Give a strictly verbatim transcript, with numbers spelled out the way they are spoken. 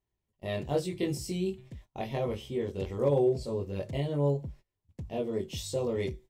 And as you can see, I have here the row, so the annual average salary